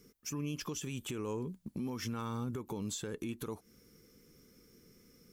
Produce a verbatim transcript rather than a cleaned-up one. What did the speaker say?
sluníčko svítilo, možná dokonce i trochu